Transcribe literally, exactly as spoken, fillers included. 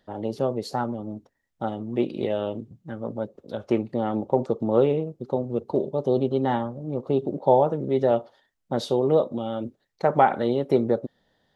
là lý do vì sao mà à, bị à, và, và tìm à, một công việc mới, cái công việc cũ các thứ như thế nào, nhiều khi cũng khó. Tại vì bây giờ là số lượng mà các bạn ấy tìm việc